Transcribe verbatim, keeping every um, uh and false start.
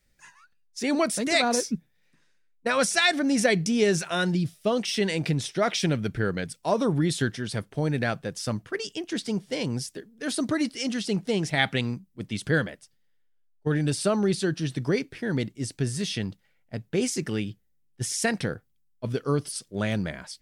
Seeing what Think sticks. About it. Now, aside from these ideas on the function and construction of the pyramids, other researchers have pointed out that some pretty interesting things, there, there's some pretty interesting things happening with these pyramids. According to some researchers, the Great Pyramid is positioned at basically the center of the Earth's landmass.